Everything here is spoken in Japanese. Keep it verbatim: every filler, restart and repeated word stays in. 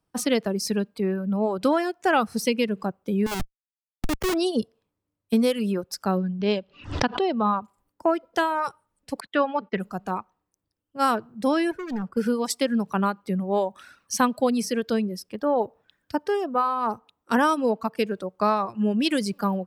忘れたりするっていうのをどうやったら防げるかっていうことにエネルギーを使うんで、例えばこういった特徴を持ってる方がどういうふうな工夫をしてるのかなっていうのを参考にするといいんですけど、例えばアラームをかけるとか、もう見る時間を